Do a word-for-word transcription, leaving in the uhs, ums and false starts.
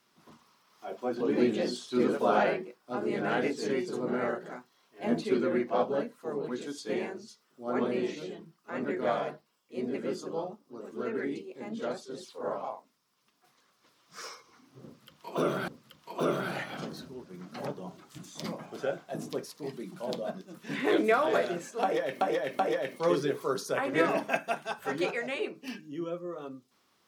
I pledge allegiance to the flag of the United States of America and to the republic for which it stands, one nation, under God, indivisible, with liberty and justice for all. All right. All right. School being called on. What's that? That's like school being called on. I know it. It's like I, I, I, I, I froze it for a second. I know. Forget your name. You ever um